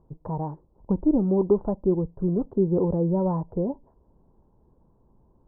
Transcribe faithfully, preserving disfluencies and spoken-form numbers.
gũikara. Gũtirĩ mũndũ ũbatiĩ gũtunyũkithio ũraiya wake